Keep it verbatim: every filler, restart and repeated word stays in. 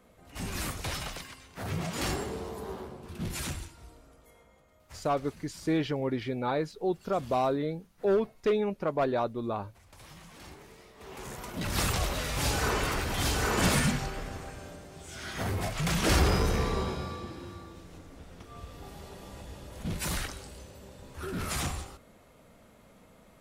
Sábio que sejam originais ou trabalhem ou tenham trabalhado lá.